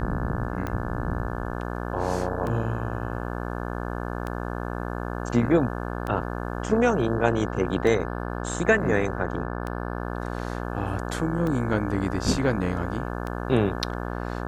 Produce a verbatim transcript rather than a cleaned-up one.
지금 아 투명 인간이 되기 대 시간 음. 여행하기. 아 투명 인간 되기 대 시간 여행하기? 응.